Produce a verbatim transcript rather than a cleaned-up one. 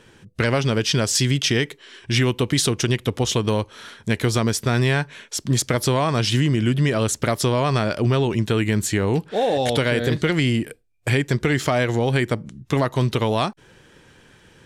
Prevažná väčšina cé véčiek, životopisov, čo niekto pošle do nejakého zamestnania, nespracováva na živými ľuďmi, ale spracováva na umelou inteligenciou, oh, ktorá okay. je ten prvý, hej, ten prvý firewall, hej, tá prvá kontrola.